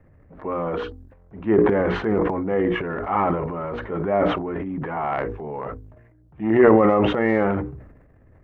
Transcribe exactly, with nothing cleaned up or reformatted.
for us to get that sinful nature out of us, because that's what he died for. You hear what I'm saying?